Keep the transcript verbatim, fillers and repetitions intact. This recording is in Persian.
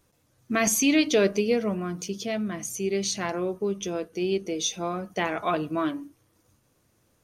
مسیر جادهی رمانتیک مسیر شراب و جادهی دژها در آلمان